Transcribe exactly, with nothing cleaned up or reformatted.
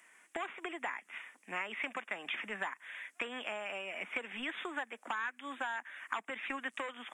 possibilidades, né? Isso é importante frisar. Tem é, serviços adequados a, ao perfil de todos os